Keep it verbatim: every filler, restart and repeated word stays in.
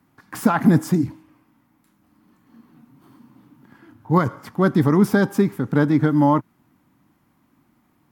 Gesegnet sein. Gut, gute Voraussetzung für die Predigt heute Morgen.